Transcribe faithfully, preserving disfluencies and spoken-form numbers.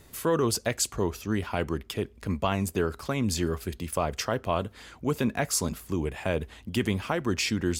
Frodo's X Pro three hybrid kit combines their acclaimed zero fifty-five tripod with an excellent fluid head, giving hybrid shooters